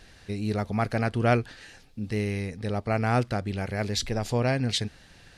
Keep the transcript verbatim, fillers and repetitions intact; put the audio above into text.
i la comarca natural de, de la Plana Alta, Vila-real es queda fora en el sentit